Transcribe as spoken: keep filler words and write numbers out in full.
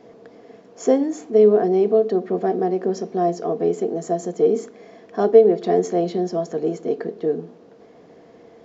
Since they were unable to provide medical supplies or basic necessities, helping with translations was the least they could do.